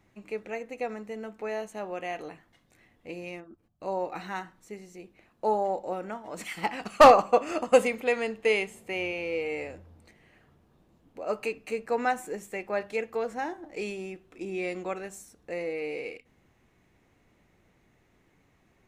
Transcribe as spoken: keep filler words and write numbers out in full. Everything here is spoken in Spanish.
en que prácticamente no puedas saborearla. Eh, o, ajá, sí, sí, sí. O, o no, o sea, o, o simplemente, este, o que, que comas, este, cualquier cosa y, y engordes, eh,